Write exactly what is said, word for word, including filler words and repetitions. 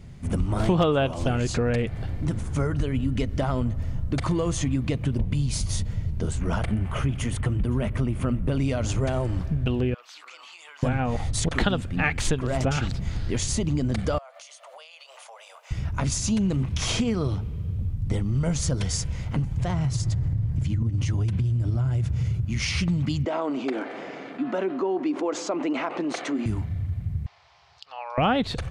The mind well, that sounded great. The further you get down, the closer you get to the beasts. Those rotten creatures come directly from Beliar's realm. Beliar. Wow, what kind of accent is that? They're sitting in the dark, just waiting for you. I've seen them kill. They're merciless and fast. If you enjoy being alive, you shouldn't be down here. You better go before something happens to you. All right.